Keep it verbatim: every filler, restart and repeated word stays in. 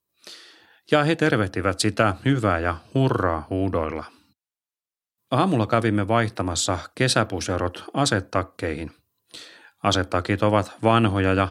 Ja he tervehtivät sitä hyvää ja hurraa huudoilla. Aamulla kävimme vaihtamassa kesäpuserot asetakkeihin. Asetakit ovat vanhoja ja